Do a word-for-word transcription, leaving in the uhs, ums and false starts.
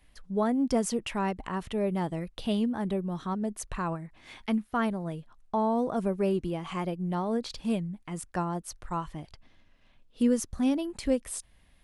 One desert tribe after another came under Muhammad's power, and finally all of Arabia had acknowledged him as God's prophet. He was planning to extend